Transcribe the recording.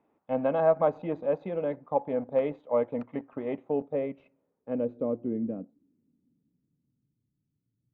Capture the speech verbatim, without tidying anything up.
And then I have my C S S here that I can copy and paste, or I can click create full page and I start doing that.